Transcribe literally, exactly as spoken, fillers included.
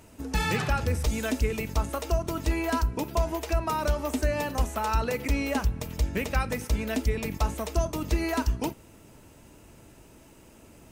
Em cada esquina que ele passa todo dia, o povo camarão, você é nossa alegria. Em cada esquina que ele passa todo dia, o